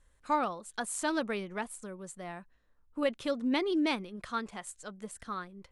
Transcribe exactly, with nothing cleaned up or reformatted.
Karls, a celebrated wrestler, was there, who had killed many men in contests of this kind.